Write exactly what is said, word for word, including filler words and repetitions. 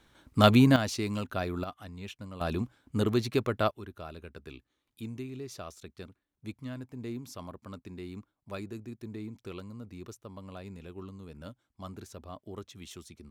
നവീനാശയങ്ങൾക്കായുള്ള അന്വേഷണങ്ങളാലും നിർവചിക്കപ്പെട്ട ഒരു കാലഘട്ടത്തിൽ, ഇന്ത്യയിലെ ശാസ്ത്രജ്ഞർ വിജ്ഞാനത്തിന്റെയും സമർപ്പണത്തിന്റെയും വൈദഗ്ധ്യത്തിന്റെയും തിളങ്ങുന്ന ദീപസ്തംഭങ്ങളായി നിലകൊള്ളുന്നുവെന്ന് മന്ത്രിസഭ ഉറച്ചു വിശ്വസിക്കുന്നു.